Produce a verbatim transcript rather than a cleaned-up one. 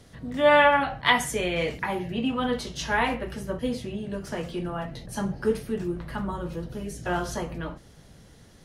Girl, I said I really wanted to try because the place really looks like, you know what, some good food would come out of this place, but I was like, no.